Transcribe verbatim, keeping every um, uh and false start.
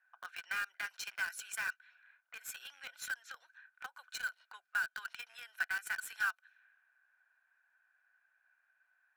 ở Việt Nam đang trên đà suy giảm. Tiến sĩ Nguyễn Xuân Dũng, Phó Cục trưởng Cục Bảo tồn Thiên nhiên và Đa dạng sinh học,